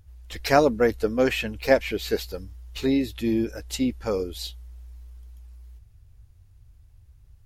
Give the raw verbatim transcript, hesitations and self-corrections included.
To calibrate the motion capture system, please do a T-pose.